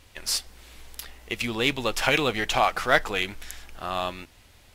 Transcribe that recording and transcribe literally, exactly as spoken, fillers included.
If you label the title of your talk correctly, um,